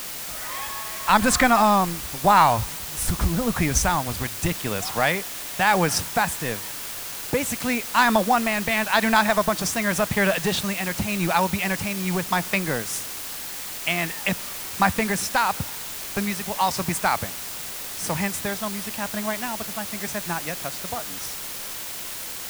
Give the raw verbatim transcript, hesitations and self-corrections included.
I'm just gonna, um, wow. Soliloquy of sound was ridiculous, right? That was festive. Basically, I am a one-man band. I do not have a bunch of singers up here to additionally entertain you. I will be entertaining you with my fingers. And if my fingers stop, the music will also be stopping. So hence, there's no music happening right now because my fingers have not yet touched the buttons.